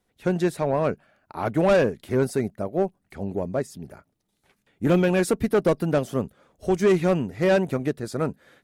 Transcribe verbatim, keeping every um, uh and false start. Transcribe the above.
현재 상황을 악용할 개연성이 있다고 경고한 바 있습니다. 이런 맥락에서 피터 더튼 장수는 호주의 현 해안 경계 태세는